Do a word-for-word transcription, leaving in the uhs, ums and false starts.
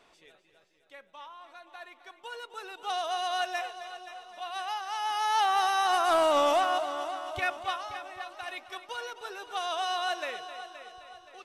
के बाग अंदर एक बुलबुल बोले के बाग अंदर एक बुलबुल बोले